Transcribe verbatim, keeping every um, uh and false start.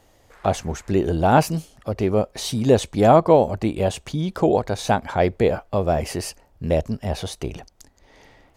Rasmus Blædel Larsen, og det var Silas Bjerregaard og D R's pigekor, der sang Heiberg og Weisses Natten er så stille.